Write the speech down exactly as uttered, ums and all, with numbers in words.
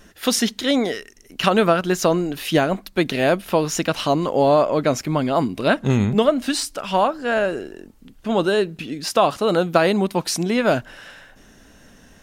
Forsikring kan jo være et litt sånn fjernt begrep for sikkert han og, og ganske mange andre. Mm. Når han først har på en måte startet denne veien mot voksenlivet,